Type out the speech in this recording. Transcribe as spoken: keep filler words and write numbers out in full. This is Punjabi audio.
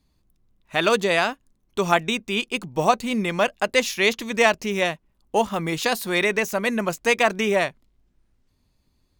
ਹੈਲੋ ਜਯਾ, ਤੁਹਾਡੀ ਧੀ ਇੱਕ ਬਹੁਤ ਹੀ ਨਿਮਰ ਅਤੇ ਸ੍ਰੇਸ਼ਠ ਵਿਦਿਆਰਥੀ ਹੈ। ਉਹ ਹਮੇਸ਼ਾ ਸਵੇਰੇ ਦੇ ਸਮੇਂ ਨਮਸਤੇ ਕਰਦੀ ਹੈ।